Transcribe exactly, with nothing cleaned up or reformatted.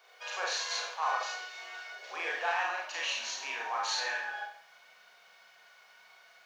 Twists of policy. We are dialecticians, Peter once said.